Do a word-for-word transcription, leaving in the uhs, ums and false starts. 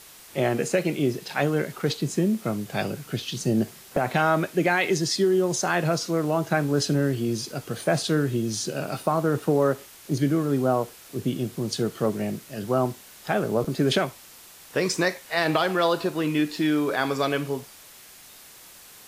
And the second is Tyler Christensen from Tyler Christensen dot com. The guy is a serial side hustler, longtime listener. He's a professor. He's a father of four. He's been doing really well with the influencer program as well. Tyler, welcome to the show. Thanks, Nick. And I'm relatively new to Amazon Influencer.